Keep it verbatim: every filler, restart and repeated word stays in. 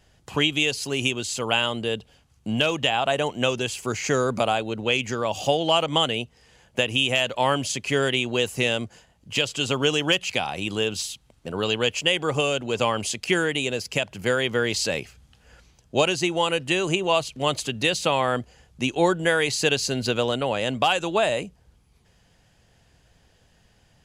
Previously, he was surrounded, no doubt, I don't know this for sure, but I would wager a whole lot of money that he had armed security with him just as a really rich guy. He lives in a really rich neighborhood with armed security and is kept very, very safe. What does he want to do? He wants, wants to disarm the ordinary citizens of Illinois. And by the way,